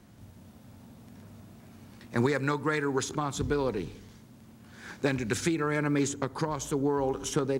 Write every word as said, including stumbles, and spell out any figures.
And we have no greater responsibility than to defeat our enemies across the world so that